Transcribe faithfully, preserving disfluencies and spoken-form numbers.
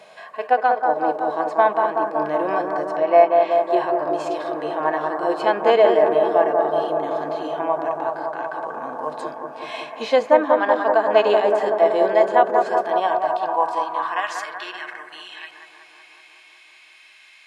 Հայկական կողմի փոխանցման հանդիպումներում ընդգծվել է ԵՀԿ Մինսկի խմբի համանախագահության դերը Լեռնային Ղարաբաղի հիմնախնդրի համապարփակ կարգավորման գործում։ Հիշեցնեմ, համանախագահների այցը տեղի ունեցավ Ռուսաստանի արտաքին գործերի նախարար Սերգեյ Լավրովի